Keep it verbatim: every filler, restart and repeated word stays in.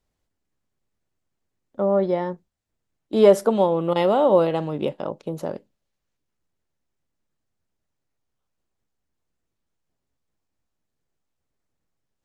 Oh, ya. ¿Y es como nueva o era muy vieja o quién sabe?